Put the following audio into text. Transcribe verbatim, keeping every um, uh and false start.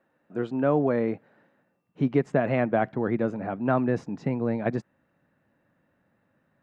There's no way he gets that hand back to where he doesn't have numbness and tingling. I just